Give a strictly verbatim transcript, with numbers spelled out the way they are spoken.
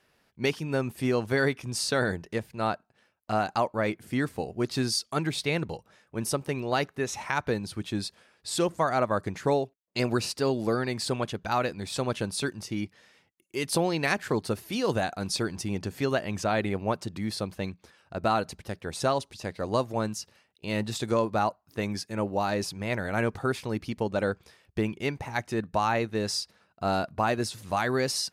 making them feel very concerned, if not uh, outright fearful, which is understandable when something like this happens, which is so far out of our control, and we're still learning so much about it, and there's so much uncertainty. It's only natural to feel that uncertainty and to feel that anxiety and want to do something about it to protect ourselves, protect our loved ones, and just to go about things in a wise manner. And I know personally people that are being impacted by this uh, by this virus